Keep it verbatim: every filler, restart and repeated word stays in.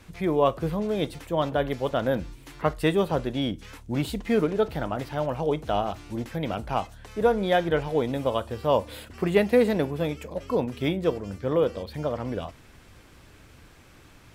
씨피유와 그 성능에 집중한다기보다는 각 제조사들이 우리 씨피유를 이렇게나 많이 사용을 하고 있다, 우리 편이 많다, 이런 이야기를 하고 있는 것 같아서 프리젠테이션의 구성이 조금 개인적으로는 별로였다고 생각을 합니다.